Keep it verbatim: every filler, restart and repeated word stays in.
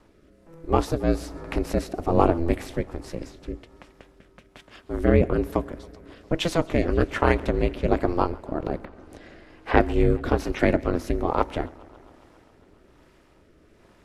Most of us consist of a lot of mixed frequencies. We're very unfocused, which is okay. I'm not trying to make you like a monk or like have you concentrate upon a single object.